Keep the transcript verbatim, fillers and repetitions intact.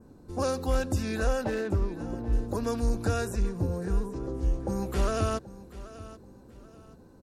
wakwatira lero koma mukazi oyo